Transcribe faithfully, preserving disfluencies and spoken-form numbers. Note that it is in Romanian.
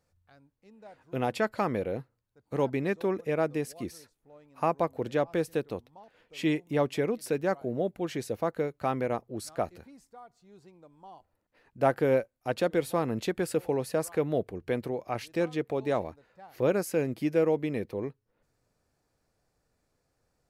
În acea cameră, robinetul era deschis. Apa curgea peste tot și i-au cerut să dea cu mopul și să facă camera uscată. Dacă acea persoană începe să folosească mopul pentru a șterge podeaua, fără să închidă robinetul,